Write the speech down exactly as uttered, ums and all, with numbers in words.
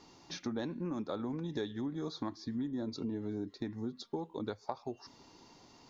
Studenten und Alumni der Julius-Maximilians-Universität Würzburg und der Fachhochschule